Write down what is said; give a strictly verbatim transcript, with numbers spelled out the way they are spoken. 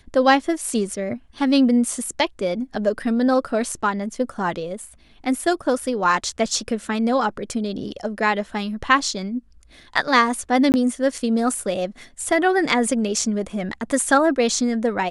The wife of Caesar, having been suspected of a criminal correspondence with Claudius, and so closely watched that she could find no opportunity of gratifying her passion, at last, by the means of a female slave, settled an assignation with him at the celebration of the rite